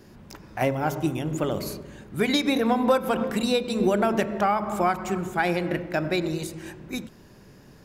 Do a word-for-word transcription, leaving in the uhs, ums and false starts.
I am asking young fellows, will you be remembered for creating one of the top Fortune five hundred companies which